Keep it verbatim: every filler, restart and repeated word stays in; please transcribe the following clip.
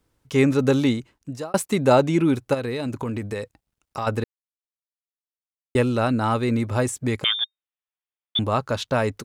ಕೇಂದ್ರದಲ್ಲಿ ಜಾಸ್ತಿ ದಾದೀರು ಇರ್ತಾರೆ ಅಂದ್ಕೊಂಡಿದ್ದೆ, ಆದ್ರೆ ಎಲ್ಲ ನಾವೇ ನಿಭಾಯ್ಸ್ಬೇಕಾಗಿತ್ತು. ತುಂಬಾ ಕಷ್ಟ ಆಯ್ತು.